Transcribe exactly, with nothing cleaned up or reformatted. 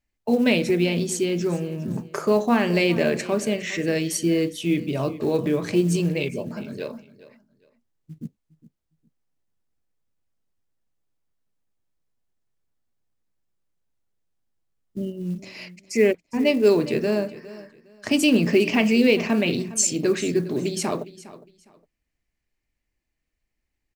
欧美这边一些这种科幻类的、超现实的一些剧比较多，比如《黑镜》那种，可能就嗯，是它那个，我觉得《黑镜》你可以看，是因为它每一集都是一个独立效果。